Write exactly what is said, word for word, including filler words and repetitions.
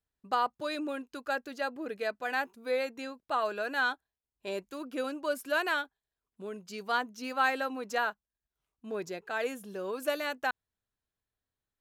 बापूय म्हूण तुका तुज्या भुरगेपणांत वेळ दिवंक पावलोंना हें तूं घेवन बसलोना म्हूण जिवांत जीव आयलो म्हज्या. म्हजें काळीज ल्हव जालें आतां.